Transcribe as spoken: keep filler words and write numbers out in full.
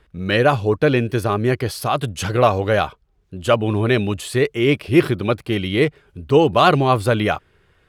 میرا ہوٹل انتظامیہ کے ساتھ جھگڑا ہو گیا جب انہوں نے مجھ سے ایک ہی خدمت کے لیے دو بار معاوضہ لیا۔